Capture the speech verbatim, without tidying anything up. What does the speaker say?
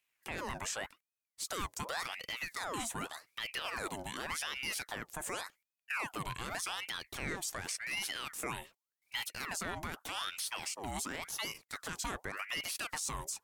Pay membership. Stop today and Israel. I downloaded the Amazon Music app for free. Go to amazon.com slash newsad free. That's amazon.com slash newsad free to catch up on the latest episodes.